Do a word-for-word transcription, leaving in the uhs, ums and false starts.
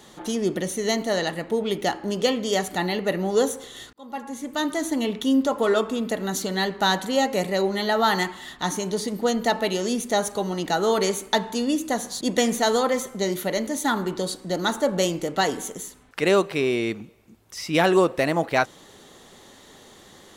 y presidente de la República, Miguel Díaz-Canel Bermúdez, con participantes en el quinto Coloquio Internacional Patria que reúne en La Habana a ciento cincuenta periodistas, comunicadores, activistas y pensadores de diferentes ámbitos de más de veinte países. Creo que si algo tenemos que hacer